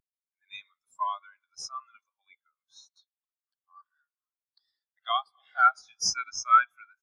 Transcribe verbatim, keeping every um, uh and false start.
In the name of the Father, and of the Son, and of the Holy Ghost. Amen. The Gospel passage set aside for the